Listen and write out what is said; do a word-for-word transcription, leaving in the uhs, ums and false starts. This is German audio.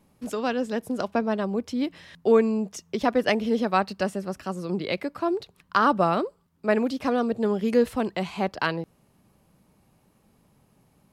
So war das letztens auch bei meiner Mutti. Und ich habe jetzt eigentlich nicht erwartet, dass jetzt was Krasses um die Ecke kommt. Aber meine Mutti kam dann mit einem Riegel von Ahead an.